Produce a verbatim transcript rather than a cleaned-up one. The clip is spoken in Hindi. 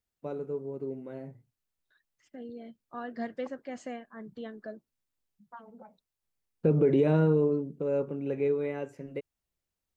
वाला तो बहुत घूमा है। सही है। और घर पे सब कैसे हैं, आंटी अंकल? सब बढ़िया। वो तो अपन लगे हुए हैं आज संडे।